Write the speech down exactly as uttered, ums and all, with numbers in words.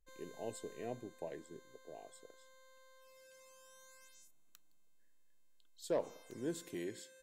it also amplifies it in the process. So, in this case,